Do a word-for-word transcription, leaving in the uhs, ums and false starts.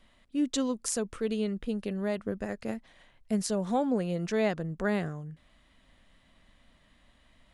You do look so pretty in pink and red, Rebecca, and so homely in drab and brown."